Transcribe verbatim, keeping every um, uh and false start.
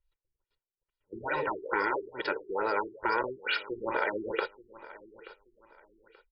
Mit der Bahn springt man ein.